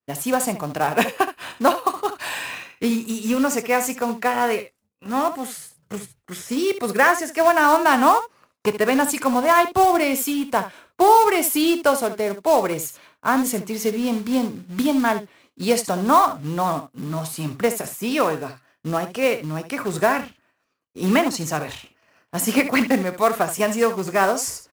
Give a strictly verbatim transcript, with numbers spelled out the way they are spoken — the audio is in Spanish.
y así vas a encontrar, ¿no? Y, y, y uno se queda así con cara de, no, pues, pues, pues sí, pues gracias, qué buena onda, ¿no? Que te ven así como de, ay, pobrecita, pobrecito soltero, pobres, han de sentirse bien, bien, bien mal. Y esto no, no, no siempre es así, oiga, no hay que, no hay que juzgar, y menos sin saber. Así que cuéntenme, porfa, si han sido juzgados